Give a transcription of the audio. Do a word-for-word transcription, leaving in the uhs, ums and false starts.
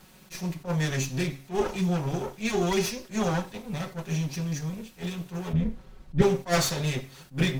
O fundo do Palmeiras deitou e rolou, e hoje, e ontem, né, contra a Argentinos Júnior, ele entrou ali, deu um passe ali, brigou